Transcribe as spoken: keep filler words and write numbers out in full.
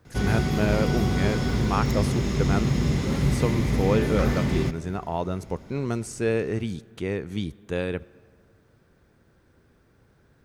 Med unge, mært av sorte menn som får ødelagt livene sine av den sporten, mens rike, hvite